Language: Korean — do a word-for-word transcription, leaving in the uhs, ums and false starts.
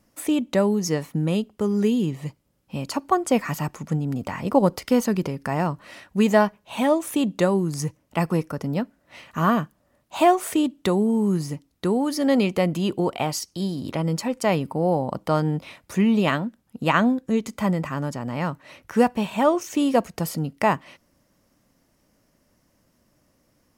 healthy dose of make-believe. 예, 첫 번째 가사 부분입니다. 이거 어떻게 해석이 될까요? With a healthy dose 라고 했거든요. 아, healthy dose. dose는 일단 D-O-S-E라는 철자이고 어떤 분량, 양을 뜻하는 단어잖아요. 그 앞에 healthy가 붙었으니까